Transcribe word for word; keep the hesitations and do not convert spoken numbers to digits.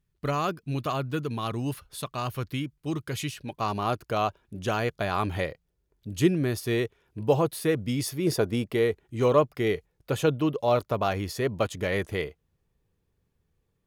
Prague متعدد معروف ثقافتی پرکشش مقامات کا جائے قیام ہے جن میں سے بہت سے بیسویں صدی کے یورپ کے تشدد اور تباہی سے بچ گئے تھے۔